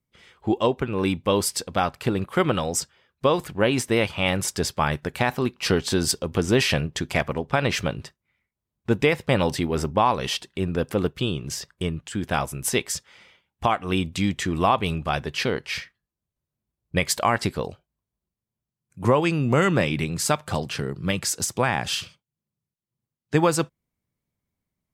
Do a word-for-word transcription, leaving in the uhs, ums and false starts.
who openly boast about killing criminals, both raised their hands despite the Catholic Church's opposition to capital punishment. The death penalty was abolished in the Philippines in two thousand six, partly due to lobbying by the Church. Next article. Growing mermaiding subculture makes a splash. There was a